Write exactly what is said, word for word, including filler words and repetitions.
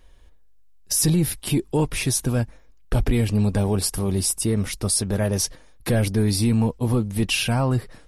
Сливки общества по-прежнему довольствовались тем, что собирались каждую зиму в обветшалых